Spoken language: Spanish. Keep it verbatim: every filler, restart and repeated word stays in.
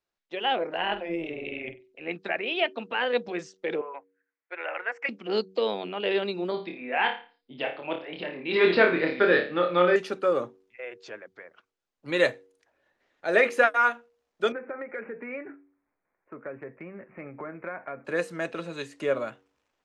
Yo la verdad, eh, le entraría, compadre, pues, pero pero la verdad es que el producto no le veo ninguna utilidad, y ya como te dije al inicio. Sí, Charlie, espere, no, no le he dicho todo. Échale, perro. Mire, Alexa, ¿dónde está mi calcetín? Su calcetín se encuentra a tres metros a su izquierda.